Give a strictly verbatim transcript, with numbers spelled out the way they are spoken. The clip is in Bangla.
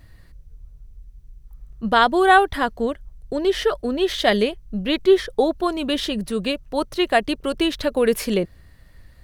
বাবুরাও ঠাকুর ঊনিশশো ঊনিশ সালে ব্রিটিশ ঔপনিবেশিক যুগে পত্রিকাটি প্রতিষ্ঠা করেছিলেন।